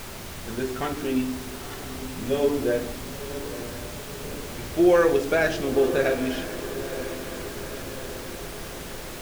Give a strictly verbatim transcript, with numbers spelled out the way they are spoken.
in this country know that before it was fashionable to have yeshiva.